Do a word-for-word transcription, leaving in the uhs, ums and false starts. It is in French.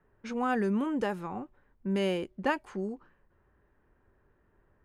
joint le monde d'avant, mais d'un coup,